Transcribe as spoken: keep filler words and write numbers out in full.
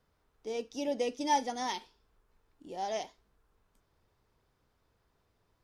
できるできないじゃない。やれ。